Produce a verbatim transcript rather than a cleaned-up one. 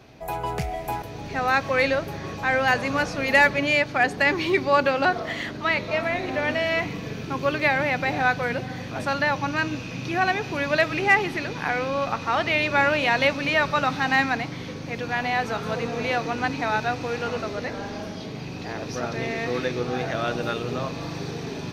সেৱা কৰিলোঁ আৰু আজি মই চুৰিদাৰ পিন্ধি ফাৰ্ষ্ট টাইম শিৱ দৌলত মই একেবাৰে ভিতৰলৈ নগ'লোগৈ আৰু ইয়াৰ পৰাই সেৱা কৰিলোঁ আচলতে অকণমান কি হ'ল আমি ফুৰিবলৈ বুলিহে আহিছিলোঁ আৰু অহাও দেৰি বাৰু ইয়ালৈ বুলিয়ে অকল অহা নাই মানে সেইটো কাৰণে আৰু জন্মদিন বুলি অকণমান সেৱা এটাও কৰি ল'লোঁ লগতে তাৰপিছতে সেৱা জনালোঁ ন